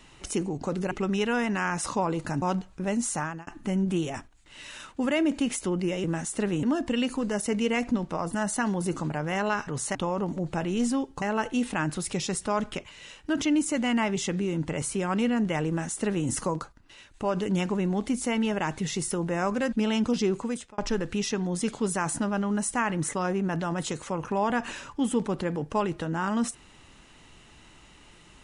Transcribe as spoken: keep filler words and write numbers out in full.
Kod diplomirao je na školi od Vincenta Dendija. U vreme tih studija ima Strvin imao je priliku da se direktno upozna sa muzikom Ravela, Rusetorom u Parizu, Kela i francuske šestorke, no čini se da je najviše bio impresioniran delima Stravinskog. Pod njegovim uticajem je, vrativši se u Beograd, Milenko Živković počeo da piše muziku zasnovanu na starim slojevima domaćeg folklora uz upotrebu politonalnosti